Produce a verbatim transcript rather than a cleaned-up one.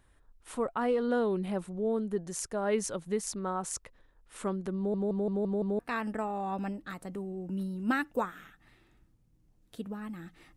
For I alone have worn the disguise of this mask from the mo mo mo mo mo การรอมันอาจจะดูมีมากกว่าคิดว่านะ